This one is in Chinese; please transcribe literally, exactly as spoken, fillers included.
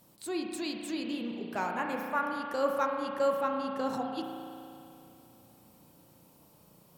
水水水啉有够，咱的放一哥放一哥放一哥放一。